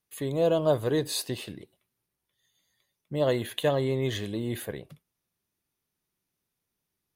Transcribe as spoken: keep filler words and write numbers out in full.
Ur yufi ara abrid s tikli, mi ɣ-yefka yinijel i yifri.